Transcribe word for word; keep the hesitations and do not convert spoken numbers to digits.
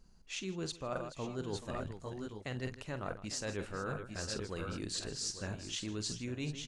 She was but a little thing, and it cannot be said of her, as of Lady Eustace, that she was a beauty.